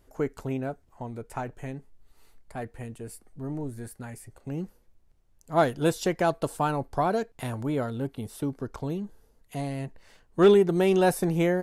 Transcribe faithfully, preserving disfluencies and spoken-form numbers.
quick cleanup on the Tide pen. Tide pen just removes this nice and clean. All right, let's check out the final product, and we are looking super clean. And really the main lesson here